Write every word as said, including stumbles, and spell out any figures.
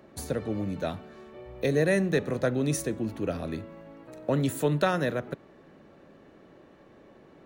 nostra comunità e le rende protagoniste culturali. Ogni fontana è rappresentata